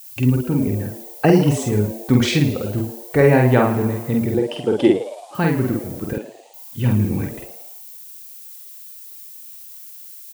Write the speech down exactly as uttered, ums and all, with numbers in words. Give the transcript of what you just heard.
ꯒꯤ ꯃꯇꯨꯡ ꯏꯟꯅ ꯑꯩꯒꯤ ꯁꯦꯜ ꯇꯨꯡꯁꯤꯟꯕ ꯑꯗꯨ ꯀꯌꯥ ꯌꯥꯝꯅ ꯍꯦꯟꯒꯠꯂꯛꯈꯤꯕꯒꯦ ꯍꯥꯏꯕꯗꯨ ꯎꯕꯗ ꯌꯥꯝꯅ ꯅꯨꯡꯉꯥꯏꯇꯦ꯫